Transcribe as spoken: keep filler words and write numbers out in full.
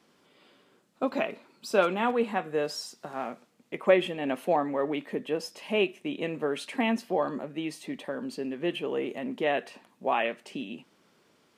Okay, so now we have this uh, equation in a form where we could just take the inverse transform of these two terms individually and get y of t.